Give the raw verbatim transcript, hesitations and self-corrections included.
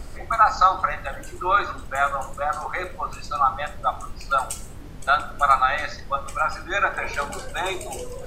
recuperação frente a vinte e dois, um belo, um belo reposicionamento da produção, tanto paranaense quanto brasileira. Fechamos bem com